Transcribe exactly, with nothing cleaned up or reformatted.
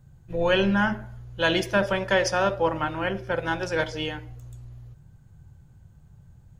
Buelna, la lista fue encabezada por Manuel Fernández García.